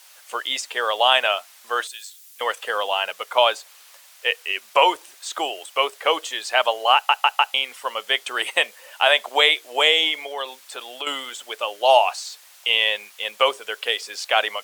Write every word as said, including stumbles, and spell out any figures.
for East Carolina versus North Carolina, because it, it, both schools, both coaches have a lot to gain from a victory, and I think way way more to lose with a loss in in both of their cases. Scotty